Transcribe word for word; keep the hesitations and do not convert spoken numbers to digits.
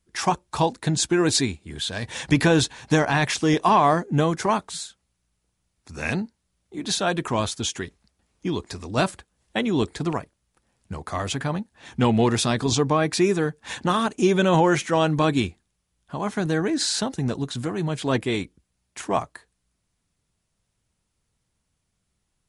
Truck cult conspiracy, you say, because there actually are no trucks. Then you decide to cross the street. You look to the left and you look to the right. No cars are coming, no motorcycles or bikes either, not even a horse-drawn buggy. However, there is something that looks very much like a truck.